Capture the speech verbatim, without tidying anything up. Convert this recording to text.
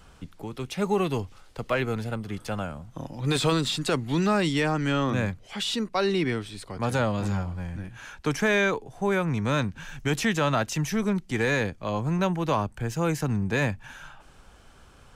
있고 또 최고로도 더 빨리 배우는 사람들이 있잖아요. 어, 근데 저는 진짜 문화 이해하면 네. 훨씬 빨리 배울 수 있을 것 같아요. 맞아요, 맞아요. 어, 네. 네. 또 최호영님은 며칠 전 아침 출근길에 어, 횡단보도 앞에 서 있었는데